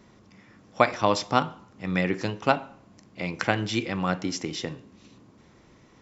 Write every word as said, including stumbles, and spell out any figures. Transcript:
White House Park American Club and Kranji M R T Station